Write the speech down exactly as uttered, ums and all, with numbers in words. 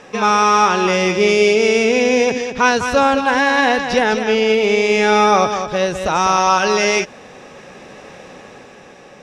मालिही Hasan जमीओ खिसाल